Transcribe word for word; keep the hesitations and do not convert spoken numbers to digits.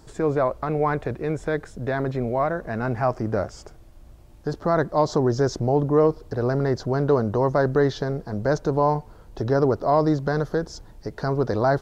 seals out unwanted insects, damaging water, and unhealthy dust. This product also resists mold growth, it eliminates window and door vibration, and best of all, together with all these benefits, it comes with a life